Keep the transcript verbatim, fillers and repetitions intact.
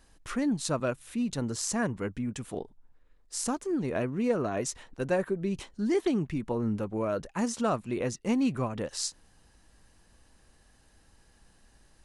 prints of our feet on the sand were beautiful. Suddenly I realized that there could be living people in the world as lovely as any goddess.